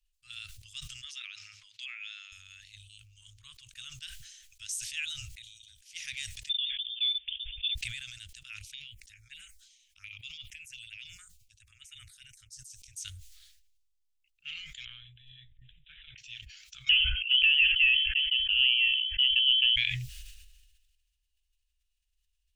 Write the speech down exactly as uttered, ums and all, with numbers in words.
بغض النظر عن موضوع المؤامرات والكلام ده، بس فعلا في حاجات بتبقى كبيره منها بتبقى عارفاها وبتعملها، على عبال ما بتنزل للعامه بتبقى مثلا خدت خمسين ستين سنه. ممكن اه دي فكره كتير. طب